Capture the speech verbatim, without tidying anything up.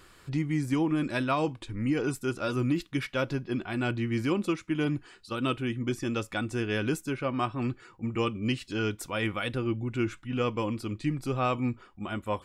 Divisionen erlaubt. Mir ist es also nicht gestattet, in einer Division zu spielen. Soll natürlich ein bisschen das Ganze realistischer machen, um dort nicht äh, zwei weitere gute Spieler bei uns im Team zu haben, um einfach